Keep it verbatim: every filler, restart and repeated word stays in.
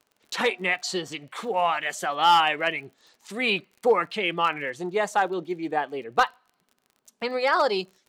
Titan X's and quad S L I running three four K monitors. And yes, I will give you that later. But in reality,